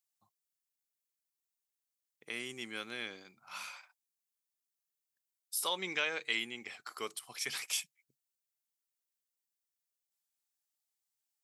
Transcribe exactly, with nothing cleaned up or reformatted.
애인이면은 아 썸인가요? 애인인가요? 그것 좀 확실하게.